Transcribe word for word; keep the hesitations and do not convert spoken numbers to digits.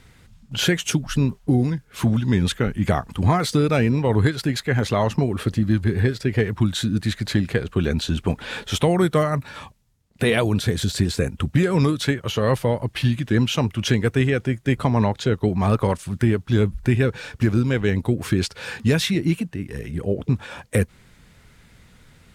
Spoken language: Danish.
seks tusind unge fuglemennesker i gang. Du har et sted derinde, hvor du helst ikke skal have slagsmål, fordi vi helst ikke have, at politiet de skal tilkaldes på et eller andet tidspunkt. Så står du i døren, det er undtagelsestilstand. Du bliver jo nødt til at sørge for at pigge dem, som du tænker, det her det, det kommer nok til at gå meget godt, for det her, bliver, det her bliver ved med at være en god fest. Jeg siger ikke, det er i orden, at